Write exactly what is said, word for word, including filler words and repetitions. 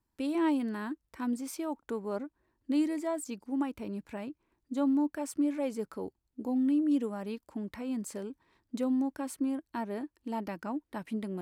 बे आयेना थामजिसे अक्ट'बर नैरोजा जिगु मायथाइनिफ्राय जम्मु काश्मीर रायजोखौ गंनै मिरुआरि खुंथाय ओनसोल, जम्मु काश्मीर आरो लाद्दाखआव दाफिनदोंमोन।